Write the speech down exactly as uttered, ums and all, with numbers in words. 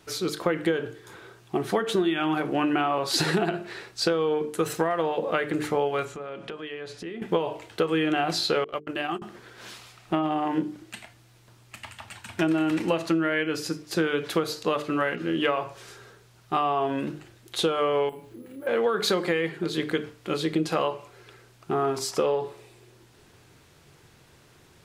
This is quite good. Unfortunately, I only have one mouse, so the throttle I control with uh, W A S D, well, W and S, so up and down. Um, and then left and right is to, to twist left and right, yaw. Um, so it works okay, as you could, as you can tell. Uh, it's still